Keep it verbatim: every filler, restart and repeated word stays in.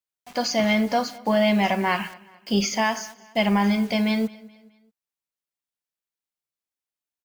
estos eventos puede mermar, quizás permanentemente,